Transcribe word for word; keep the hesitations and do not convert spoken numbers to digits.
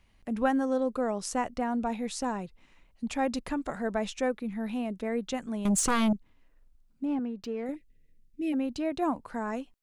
And when the little girl sat down by her side and tried to comfort her by stroking her hand very gently and saying, "Mammy dear, Mammy dear, don't cry,"